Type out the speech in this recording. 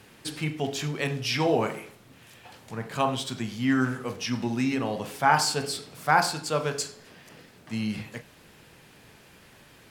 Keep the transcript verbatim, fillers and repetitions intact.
people to enjoy when it comes to the year of Jubilee and all the facets facets of it, the